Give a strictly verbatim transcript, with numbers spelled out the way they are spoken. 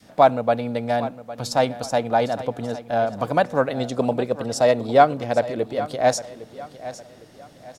berbanding dengan pesaing-pesaing lain ataupun penyelesaian, uh, bagaimana produk ini juga memberikan penyelesaian yang dihadapi oleh P M K S.